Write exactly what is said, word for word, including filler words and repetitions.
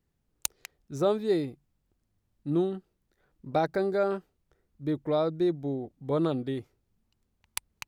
Janvier num, bakanga be kula be bo bonande.